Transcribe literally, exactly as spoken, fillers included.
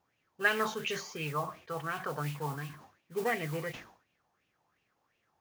L'anno successivo, tornato ad Ancona, divenne direttore